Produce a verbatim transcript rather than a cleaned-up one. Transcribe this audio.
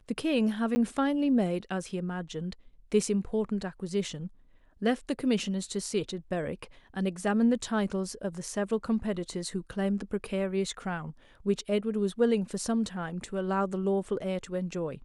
The king, having finally made, as he imagined, this important acquisition, left the commissioners to sit at Berwick and examine the titles of the several competitors who claimed the precarious crown, which Edward was willing for some time to allow the lawful heir to enjoy.